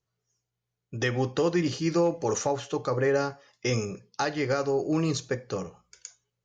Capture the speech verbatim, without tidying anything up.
Debutó dirigido por Fausto Cabrera en "Ha llegado un inspector".